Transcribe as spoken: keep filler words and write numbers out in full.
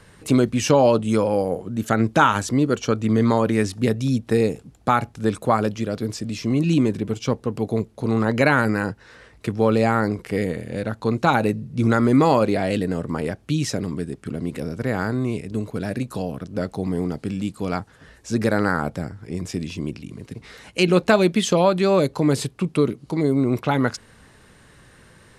L'ultimo episodio di Fantasmi, perciò di Memorie sbiadite, parte del quale è girato in sedici millimetri, perciò proprio con, con una grana che vuole anche raccontare di una memoria. Elena ormai a Pisa, non vede più l'amica da tre anni e dunque la ricorda come una pellicola sgranata in sedici millimetri. E l'ottavo episodio è come se tutto, come un climax